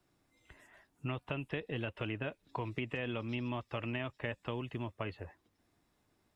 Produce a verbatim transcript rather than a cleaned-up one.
No obstante, en la actualidad compite en los mismos torneos que estos últimos países.